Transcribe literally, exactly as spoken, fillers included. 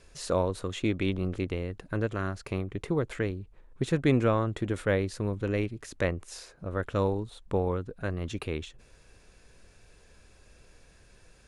Also she obediently did, and at last came to two or three, which had been drawn to defray some of the late expense of her clothes, board, and education.